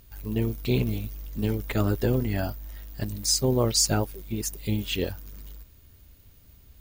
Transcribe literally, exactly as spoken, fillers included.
New Guinea, New Caledonia and Insular South East Asia.